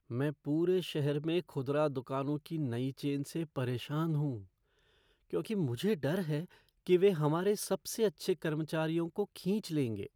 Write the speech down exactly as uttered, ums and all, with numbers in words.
मैं पूरे शहर में खुदरा दुकानों की नई चेन से परेशान हूँ, क्योंकि मुझे डर है कि वे हमारे सबसे अच्छे कर्मचारियों को खींच लेंगे।